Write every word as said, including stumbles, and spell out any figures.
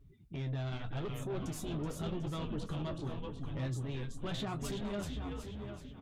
And uh, I look forward to seeing what other developers come up with as they flesh out Cydia